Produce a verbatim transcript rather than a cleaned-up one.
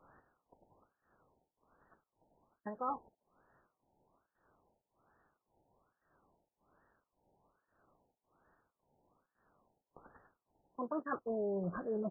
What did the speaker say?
แล้วก็มันต้องทำเองทำเอง